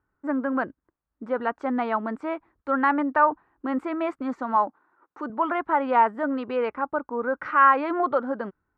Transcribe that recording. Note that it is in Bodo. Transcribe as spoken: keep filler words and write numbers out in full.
जोंदोंमोन जेब्ला चेन्नाईआव मोनसे टुर्नामेन्टआव मोनसे मेचनि समाव फुटबल रेफारिया जोंनि बेरेखाफोरखौ रोखायै मदद होदों।